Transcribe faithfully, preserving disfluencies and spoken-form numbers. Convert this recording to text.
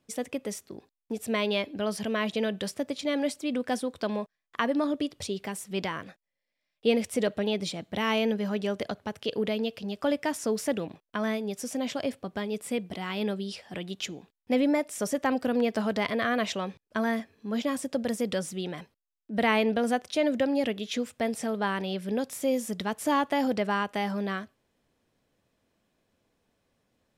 výsledky testů. Nicméně bylo shromážděno dostatečné množství důkazů k tomu, aby mohl být příkaz vydán. Jen chci doplnit, že Brian vyhodil ty odpadky údajně k několika sousedům, ale něco se našlo i v popelnici Brianových rodičů. Nevíme, co se tam kromě toho D N A našlo, ale možná se to brzy dozvíme. Brian byl zatčen v domě rodičů v Pensylvánii v noci z dvacátého devátého na